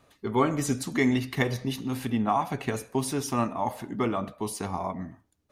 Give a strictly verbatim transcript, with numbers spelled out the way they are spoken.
Wir wollen diese Zugänglichkeit nicht nur für die Nahverkehrsbusse, sondern auch für Überlandbusse haben.